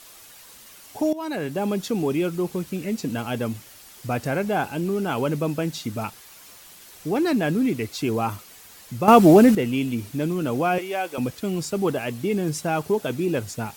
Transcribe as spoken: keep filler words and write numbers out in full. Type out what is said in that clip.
Kowa na da damar cin moriyar dokokin 'yancin ɗan adam ba tare da an nuna wani bambanci ba. Wannan na nuni da cewa babu wani dalili na nuna wariya ga mutum saboda addininsa ko ƙabilarsa